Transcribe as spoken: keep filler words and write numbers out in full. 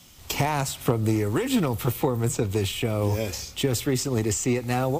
cast from the original performance of this show yes. just recently to see it now.